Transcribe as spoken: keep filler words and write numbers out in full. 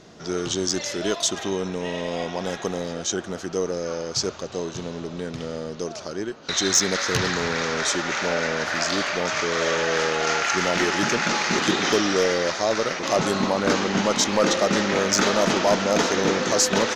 جاهزية الفريق سورتو انه معناها كنا شاركنا في دوره سابقه تو جينا من لبنان دوره الحريري جاهزين اكثر منه سي بلان فيزيك دونك خدينا عليه الريتم الكيب الكل حاضره قاعدين معناها من ماتش لماتش قاعدين نزيدوا نعرفوا بعضنا اكثر ونتحسنوا.